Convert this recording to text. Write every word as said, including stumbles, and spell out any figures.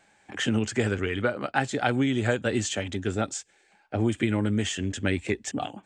action altogether, really. But actually, I really hope that is changing, because that's I've always been on a mission to make it, well,